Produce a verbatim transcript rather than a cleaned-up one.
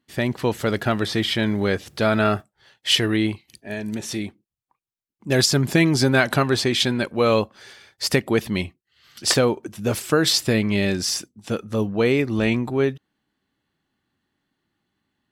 Thankful for the conversation with Donna, Cherie, and Missy. There's some things in that conversation that will stick with me. So the first thing is the, the way language